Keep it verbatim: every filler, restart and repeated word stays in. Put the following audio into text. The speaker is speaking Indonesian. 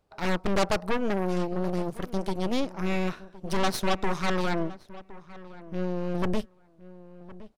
uh, pendapat gue mengenai overthinking ini uh, jelas suatu hal yang hmm, lebih